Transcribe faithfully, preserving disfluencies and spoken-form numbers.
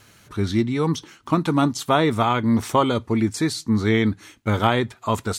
Präsidiums konnte man zwei Wagen voller Polizisten sehen, bereit, auf das